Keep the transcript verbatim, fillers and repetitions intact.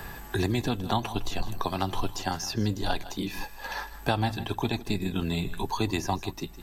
Les méthodes d'entretien, comme l'entretien semi-directif, permettent de collecter des données auprès des enquêtés.